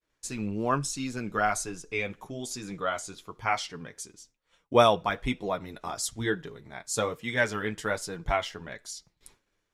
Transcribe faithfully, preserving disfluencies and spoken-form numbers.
warm season grasses and cool season grasses for pasture mixes. Well, by people, I mean us. We're doing that. So if you guys are interested in pasture mix,